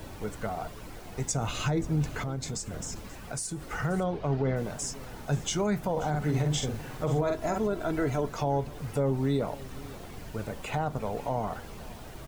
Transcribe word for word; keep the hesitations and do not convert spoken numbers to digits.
with God. It's a heightened consciousness, a supernal awareness, a joyful apprehension of what Evelyn Underhill called the real, with a capital R.